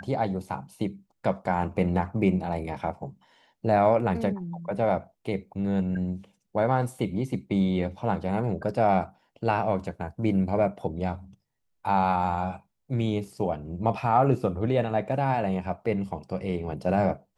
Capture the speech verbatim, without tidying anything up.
ที่อายุสามสิบกับการเป็นนักบินอะไรเงี้ยครับผมแล้วหลังอืจากนั้นผมก็จะมแบบเก็บเงินไว้ประมาณสิบยี่สิบปีพอหลังจากนั้นผมก็จะลาออกจากนักบินเพราะแบบผมอยากอ่ามีสวนมะพร้าวหรือสวนทุเรียนอะไรก็ได้อะไรเงี้ยครับเป็นของตัวเองมันจะได้แบบ